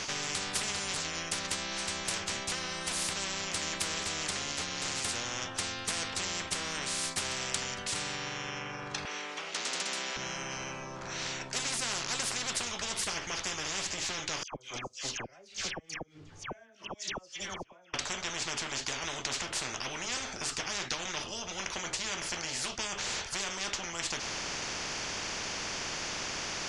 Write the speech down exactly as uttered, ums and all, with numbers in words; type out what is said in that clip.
Könnt ihr mich natürlich gerne unterstützen. Abonnieren ist geil, Daumen nach oben und kommentieren finde ich super. Wer mehr tun möchte...